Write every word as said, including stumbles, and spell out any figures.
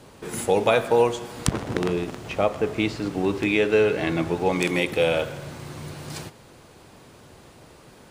Four by fours, we chop the pieces, glue together, and we're going to make a